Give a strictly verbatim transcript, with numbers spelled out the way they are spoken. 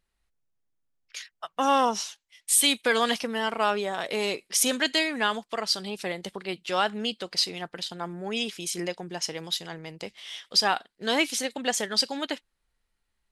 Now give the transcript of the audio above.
Ah, sí, perdón, es que me da rabia. Eh, siempre terminábamos por razones diferentes porque yo admito que soy una persona muy difícil de complacer emocionalmente. O sea, no es difícil de complacer, no sé cómo te